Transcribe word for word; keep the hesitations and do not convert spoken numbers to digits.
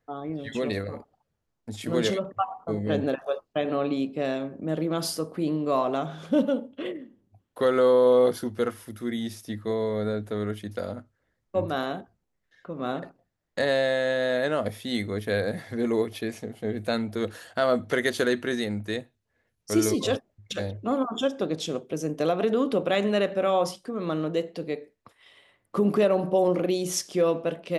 No, io Ci non ce l'ho voleva, fatta. ci Non ce voleva. l'ho fatta a prendere quel treno lì che mi è rimasto qui in gola. Quello super futuristico ad alta velocità. Com'è? Com'è? Eh, no, è figo, cioè, è veloce, se- se- tanto... Ah, ma perché ce l'hai presente? Sì, Quello... sì, certo, certo. ok. No, no, certo che ce l'ho presente. L'avrei dovuto prendere, però, siccome mi hanno detto che comunque era un po' un rischio perché